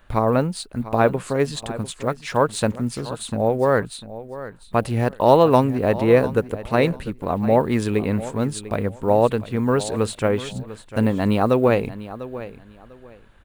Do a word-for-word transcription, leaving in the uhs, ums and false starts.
parlance and Bible phrases to construct short sentences of small words. But he had all along the idea that the plain people are more easily influenced by a broad and humorous illustration than in any other way.